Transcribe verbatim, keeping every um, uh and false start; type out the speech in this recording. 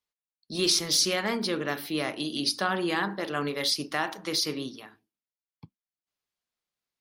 Llicenciada en Geografia i Història per la Universitat de Sevilla.